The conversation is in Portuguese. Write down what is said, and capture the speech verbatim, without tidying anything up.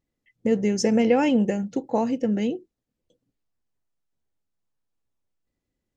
Meu Deus, é melhor ainda. Tu corre também?